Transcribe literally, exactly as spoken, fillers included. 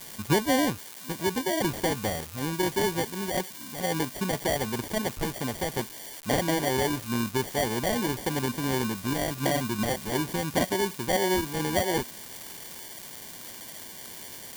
Dribble, dribble already said that. I mean, there's, there's a, I, mean, I, I don't make too much out of it, but it's kind of personal stuff that my man raised me this way. And I was somewhat intimidating that Deion's mom did not raise him properly, because that was, I mean, that was,